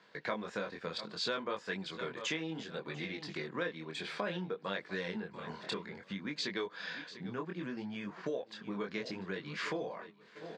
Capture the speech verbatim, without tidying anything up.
come the thirty-first of December, things were going to change and that we needed to get ready, which is fine, but back then, and we're talking a few weeks ago, nobody really knew what we were getting ready for.